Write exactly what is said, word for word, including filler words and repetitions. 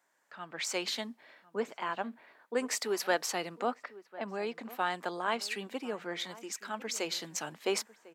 Conversation with Adam, links to his website and book, and where you can find the live stream video version of these conversations on Facebook.